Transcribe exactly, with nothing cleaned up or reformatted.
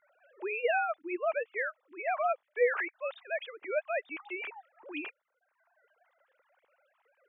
We, uh, we love it here. We have a very close connection with U S I T C. We